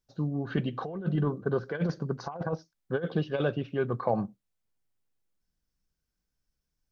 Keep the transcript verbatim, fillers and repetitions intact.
du für die Kohle, die du, für das Geld, das du bezahlt hast, wirklich relativ viel bekommen.